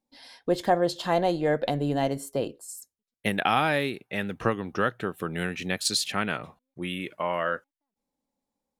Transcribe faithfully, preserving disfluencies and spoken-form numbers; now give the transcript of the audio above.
which covers China, Europe, and the United States. And I am the program director for New Energy Nexus China. We are